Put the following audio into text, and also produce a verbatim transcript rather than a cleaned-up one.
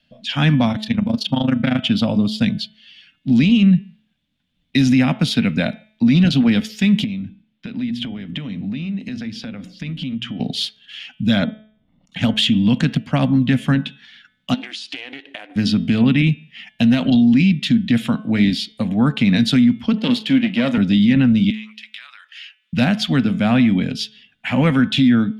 time boxing, about smaller batches, all those things. Lean is the opposite of that. Lean is a way of thinking that leads to a way of doing. Lean is a set of thinking tools that helps you look at the problem different, understand it, add visibility, and that will lead to different ways of working. And so you put those two together, the yin and the yang together, that's where the value is. However, to your